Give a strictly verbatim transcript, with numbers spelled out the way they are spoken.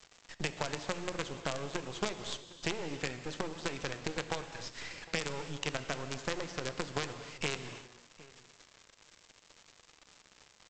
de cuáles son los resultados de los juegos, ¿sí? De diferentes juegos, de diferentes deportes, pero y que el antagonista de la historia, pues bueno, el